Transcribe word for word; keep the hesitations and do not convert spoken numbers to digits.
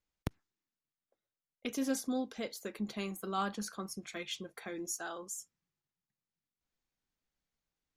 It is a small pit that contains the largest concentration of cone cells.